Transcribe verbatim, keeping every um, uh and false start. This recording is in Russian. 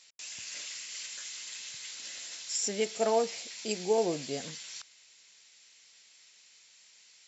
свекровь и голуби.